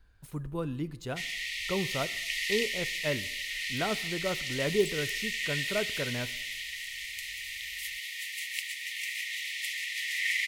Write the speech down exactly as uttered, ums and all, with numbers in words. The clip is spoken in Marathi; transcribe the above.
फुटबॉल लीगच्या कंसात A F L Las Vegas ग्लॅडिएटर्सशी कंत्राट करण्यास